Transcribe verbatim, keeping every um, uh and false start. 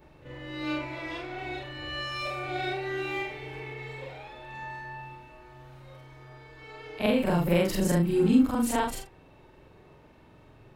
Elgar wählt für sein Violinkonzert